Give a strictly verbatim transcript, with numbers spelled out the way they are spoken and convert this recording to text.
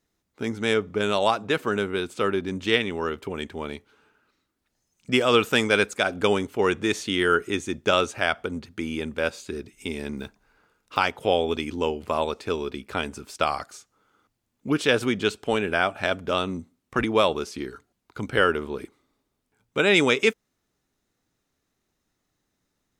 Things may have been a lot different if it started in January of twenty twenty. The other thing that it's got going for it this year is it does happen to be invested in high quality, low volatility kinds of stocks, which, as we just pointed out, have done pretty well this year, comparatively. But anyway, if